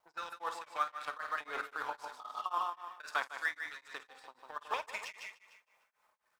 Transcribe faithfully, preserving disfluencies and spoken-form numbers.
Zilla Force Link one, which I recommend you go to free wholesale dot com. That's my free real estate wholesale course. We'll teach you